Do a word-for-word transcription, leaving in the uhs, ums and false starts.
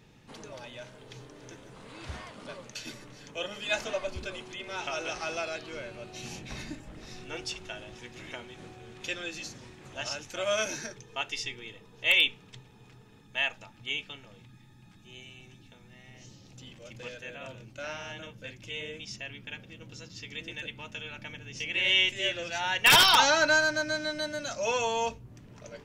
Noia. Ho rovinato la battuta di prima alla, alla radio Eva. Non citare altri programmi. Che non esistono. Altro. Fatti seguire. Ehi! Merda, vieni con noi. Vieni con me. Ti porterò, Ti porterò lontano perché mi servi per aprire un passaggio segreto in Harry Potter e la camera dei segreti. Lo sai. No! No, no, no, no, no, no, no, no. Oh! Vabbè.